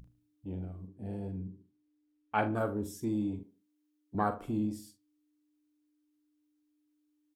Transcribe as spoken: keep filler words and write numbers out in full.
you know, and I never see my peace